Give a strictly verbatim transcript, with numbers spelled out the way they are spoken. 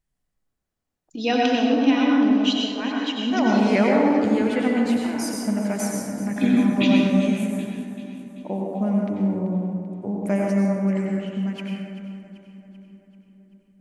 E é o que? Um real um monte de tomate? Muito Não, e caro. eu, e eu geralmente faço quando eu faço macarrão bolonhesa ou quando ou vai usar um molho de tomate.